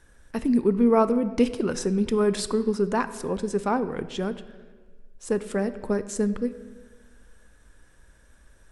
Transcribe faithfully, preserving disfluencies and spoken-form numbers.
I think it would be rather ridiculous in me to urge scruples of that sort as if I were a judge, said Fred quite simply.